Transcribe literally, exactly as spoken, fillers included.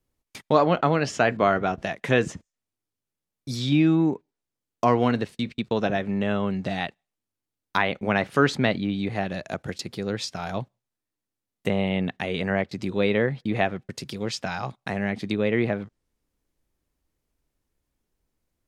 Well, I want I want to sidebar about that because you are one of the few people that I've known that I when I first met you, you had a, a particular style. Then I interacted with you later, you have a particular style. I interacted with you later, you have a